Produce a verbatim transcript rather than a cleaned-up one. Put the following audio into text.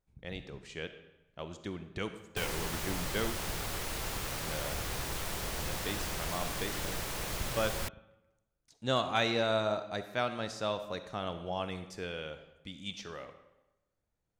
any dope shit. I was doing dope though. I was doing dope. Uh, in the basement, my mom's basement. But no, I uh, I found myself like kind of wanting to be Ichiro.